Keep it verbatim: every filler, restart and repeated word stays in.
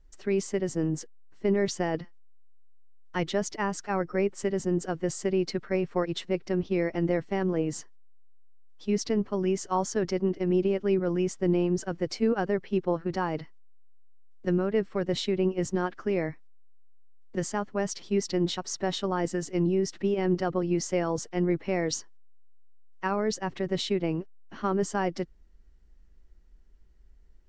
Three citizens, Finnur said. I just ask our great citizens of this city to pray for each victim here and their families. Houston police also didn't immediately release the names of the two other people who died. The motive for the shooting is not clear. The Southwest Houston shop specializes in used B M W sales and repairs. Hours after the shooting, homicide detectives